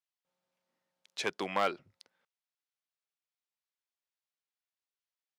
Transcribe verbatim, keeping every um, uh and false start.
Chetumal